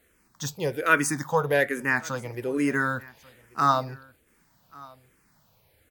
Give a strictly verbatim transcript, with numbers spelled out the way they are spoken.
just, you know, obviously the quarterback is naturally going to be the leader. Um,